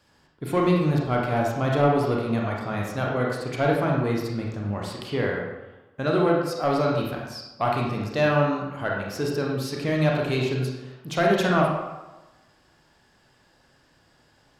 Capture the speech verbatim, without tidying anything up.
Before making this podcast, my job was looking at my clients' networks to try to find ways to make them more secure. In other words, I was on defense, locking things down, hardening systems, securing applications, and trying to turn off